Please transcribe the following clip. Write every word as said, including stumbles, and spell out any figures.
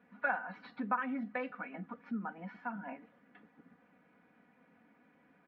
First, to buy his bakery and put some money aside.